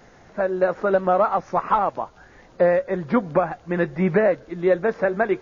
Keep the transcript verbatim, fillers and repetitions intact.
فلما رأى الصحابة الجبة من الديباج اللي يلبسها الملك